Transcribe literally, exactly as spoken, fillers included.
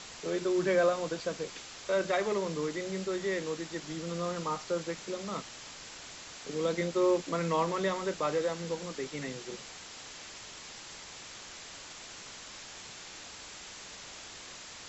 তো এই তো উঠে গেলাম ওদের সাথে। তা যাই বলো বন্ধু, ওই দিন কিন্তু ওই যে নদীর যে বিভিন্ন ধরনের মাছ টাছ দেখছিলাম না, ওগুলা কিন্তু মানে নর্মালি আমাদের বাজারে আমি কখনো দেখি নাই ওগুলো।